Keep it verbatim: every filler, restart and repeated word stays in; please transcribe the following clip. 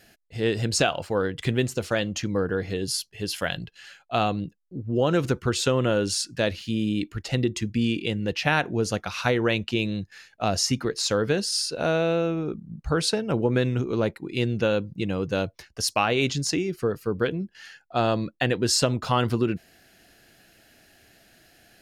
himself or convince the friend to murder his his friend. Um, one of the personas that he pretended to be in the chat was like a high-ranking uh, Secret Service uh, person, a woman who, like in the you know the the spy agency for for Britain, um, and it was some convoluted